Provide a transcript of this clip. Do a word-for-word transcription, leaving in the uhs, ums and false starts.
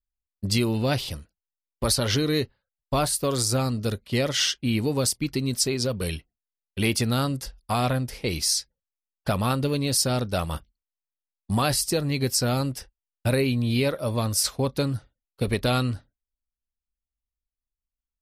Дилвахен, пассажиры пастор Зандер Керш и его воспитанница Изабель, лейтенант Арент Хейс, командование Саардама, мастер-негациант Рейньер Ван Схотен, капитан